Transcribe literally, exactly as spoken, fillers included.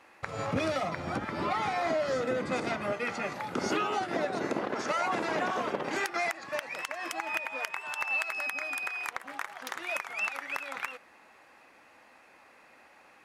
不要！哦，这个车上面的车，十万年，十万年，一百的车，非常不错。好，再见，再见，再见。